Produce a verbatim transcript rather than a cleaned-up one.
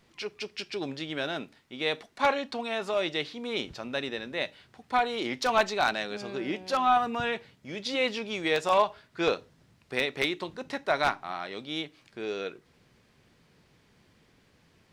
쭉쭉쭉쭉 움직이면은 이게 폭발을 통해서 이제 힘이 전달이 되는데 폭발이 일정하지가 않아요. 그래서 음. 그 일정함을 유지해주기 위해서 그 배, 배기통 끝에다가 아, 여기 그